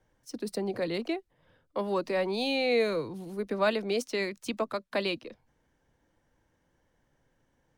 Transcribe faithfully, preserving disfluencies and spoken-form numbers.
То есть они коллеги, вот, и они выпивали вместе типа как коллеги.